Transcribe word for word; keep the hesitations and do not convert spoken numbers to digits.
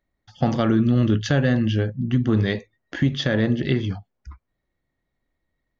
prendra le nom de Challenge Dubonnet, puis Challenge Évian.